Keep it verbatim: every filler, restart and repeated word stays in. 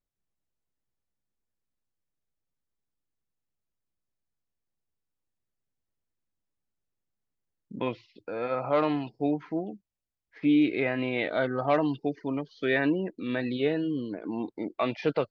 بص، آه، هرم خوفو، في يعني الهرم خوفو نفسه يعني مليان م- أنشطة